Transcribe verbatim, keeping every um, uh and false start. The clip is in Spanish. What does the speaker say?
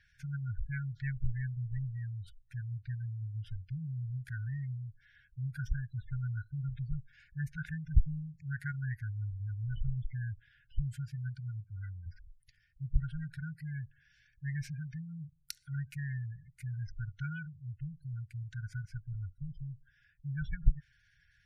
Nos quedan tiempo viendo vídeos que no tienen ningún sentido, nunca leen, nunca se cuestionan la cura. Entonces, esta gente son la carne de cañón, digamos, son los que son fácilmente manipulables. Y por eso yo creo que en ese sentido hay que, que despertar un poco, hay que interesarse por las cosas. Y yo siempre